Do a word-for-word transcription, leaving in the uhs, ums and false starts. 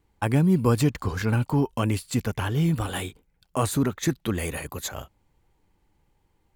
आगामी बजेट घोषणाको अनिश्चितताले मलाई असुरक्षित तुल्याइरहेको छ।